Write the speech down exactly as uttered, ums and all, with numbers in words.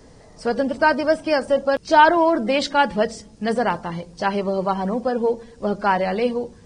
स्वतंत्रता दिवस के अवसर पर चारों ओर देश का ध्वज नजर आता है, चाहे वह वाहनों पर हो, वह कार्यालय हो,